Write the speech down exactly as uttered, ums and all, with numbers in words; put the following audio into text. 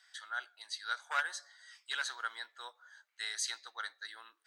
en Ciudad Juárez y el aseguramiento de ciento cuarenta y un